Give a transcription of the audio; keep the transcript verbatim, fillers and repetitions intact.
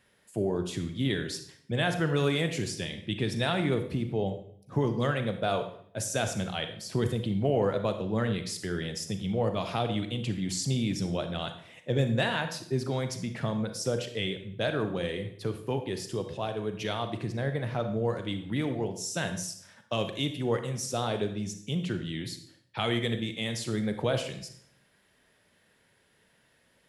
for two years. And that's been really interesting because now you have people who are learning about assessment items, who are thinking more about the learning experience, thinking more about how do you interview S M Es and whatnot. And then that is going to become such a better way to focus, to apply to a job, because now you're going to have more of a real world sense of, if you are inside of these interviews, how are you going to be answering the questions?